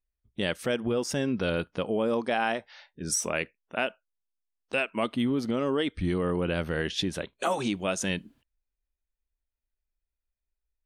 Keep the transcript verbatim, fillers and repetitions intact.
yeah, Fred Wilson, the, the oil guy, is like, that that monkey was going to rape you or whatever. She's like, no, he wasn't.